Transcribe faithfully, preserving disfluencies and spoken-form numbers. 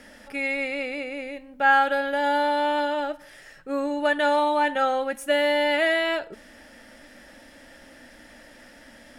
About a love, ooh, I know, I know it's there.